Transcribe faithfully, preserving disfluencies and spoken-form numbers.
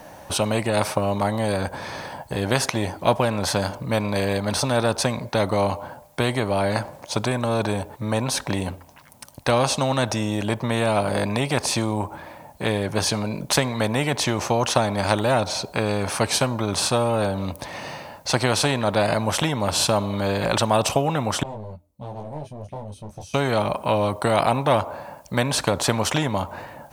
som ikke er for mange øh, vestlige oprindelse, men, øh, men sådan er der ting, der går begge veje, så det er noget af det menneskelige. Der er også nogle af de lidt mere øh, negative øh, hvad siger man, ting med negative fortegn, jeg har lært. Øh, for eksempel så, øh, så kan jeg se, når der er muslimer, som øh, altså meget troende muslimer, muslimer, som forsøger at gøre andre mennesker til muslimer,